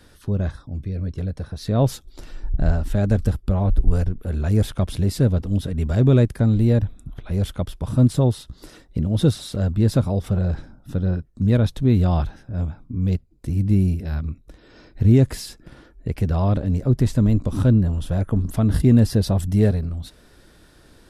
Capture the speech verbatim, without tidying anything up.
voorreg om weer met julle te gesels, uh, verder te praat oor leierskapslesse wat ons uit die Bybel uit kan leer, leierskapsbeginsels, en ons is uh, besig al vir, a, vir a, meer as twee jaar uh, met hierdie um, reeks. Ek het daar in die Ou Testament begin, en ons werk om van Genesis af deur, en ons